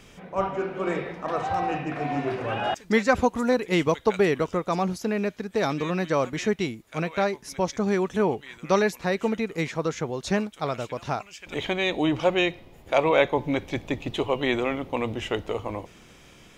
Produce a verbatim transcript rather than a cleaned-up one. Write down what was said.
অর্জন করে আমরা সামনের দিকে এগিয়ে যেতে পারি। মির্জা ফখরুলের এই বক্তব্যে ডক্টর কামাল হোসেনের নেতৃত্বে আন্দোলনে যাওয়ার বিষয়টি অনেকটাই স্পষ্ট হয়ে উঠলেও দলের স্থায়ী কমিটির এই সদস্য বলছেন আলাদা কথা। এখানে ওইভাবে কারো একক নেতৃত্বে কিছু হবে এই ধরনের কোনো বিষয় তো এখনো